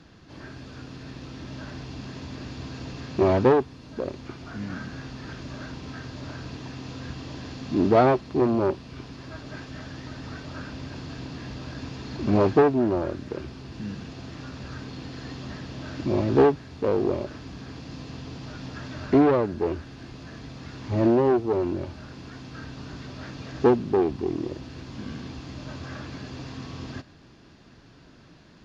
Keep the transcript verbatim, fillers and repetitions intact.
Ngarep dak mo mapunod ngarep bawa iyad hanugan pagbabayan